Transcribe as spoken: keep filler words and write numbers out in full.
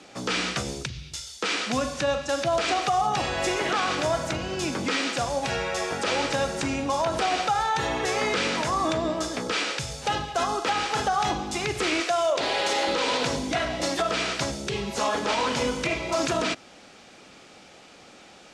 活着像個作寶，此刻我只願做，做着自我就不必管，得到得不到只知道無一滿足，現在我要激光中。